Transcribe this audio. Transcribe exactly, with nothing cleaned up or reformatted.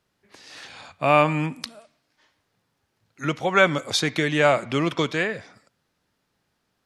Euh, le problème, c'est qu'il y a de l'autre côté